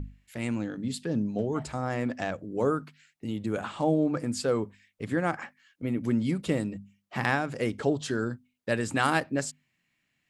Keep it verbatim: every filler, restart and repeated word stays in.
family room. You spend more time at work than you do at home. And so if you're not, I mean, when you can have a culture that is not necessarily